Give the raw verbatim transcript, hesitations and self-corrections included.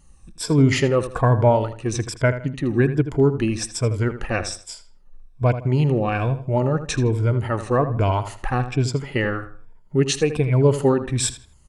solution of carbolic is expected to rid the poor beasts of their pests. But meanwhile, one or two of them have rubbed off patches of hair, which they can ill afford to spare.